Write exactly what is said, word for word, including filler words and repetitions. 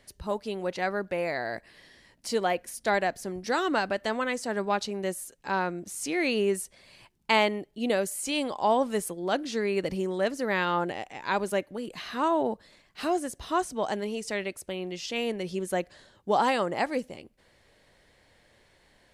poking whichever bear to like start up some drama. But then when I started watching this um, series and, you know, seeing all of this luxury that he lives around, I was like, wait, how, how is this possible? And then he started explaining to Shane that he was like, well, I own everything.